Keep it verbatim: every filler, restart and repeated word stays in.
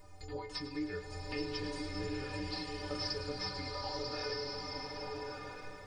point two liter engine, mid-range, a seven-speed automatic.